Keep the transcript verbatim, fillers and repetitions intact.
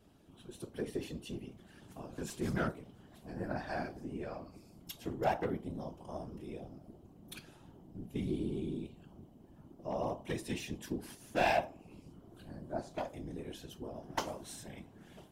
So it's the PlayStation T V. Uh, it's the American. And then I have the, um, to wrap everything up, um, the, um, the uh, PlayStation two Fat. And that's got emulators as well, like I was saying.